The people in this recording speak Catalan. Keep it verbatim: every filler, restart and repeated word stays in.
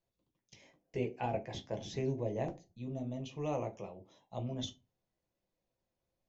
Té arc escarser dovellat i una mènsula a la clau, amb un escut.